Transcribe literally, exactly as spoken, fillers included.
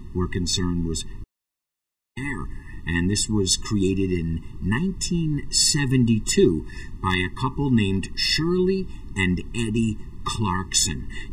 were concerned was air. And this was created in nineteen seventy-two by a couple named Shirley and Eddie Clarkson.